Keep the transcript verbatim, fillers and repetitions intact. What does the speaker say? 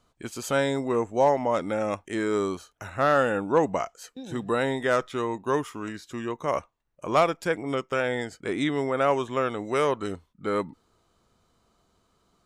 It's the same with Walmart now, is hiring robots mm. to bring out your groceries to your car. A lot of technical things that even when I was learning welding, the